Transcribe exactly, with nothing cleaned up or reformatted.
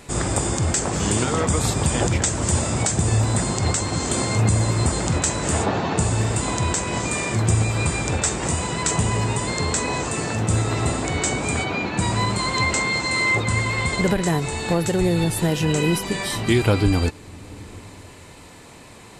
Nervous tension. Dobar dan, pozdravljaju vas Snežana Ristić i Radonja.